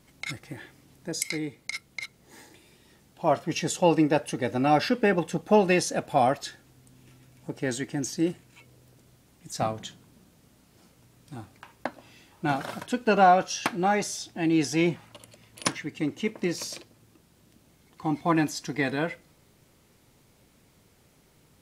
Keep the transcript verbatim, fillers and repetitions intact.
Okay, that's the part which is holding that together. Now I should be able to pull this apart. Okay, as you can see, it's out. Now, now I took that out, nice and easy, which we can keep these components together.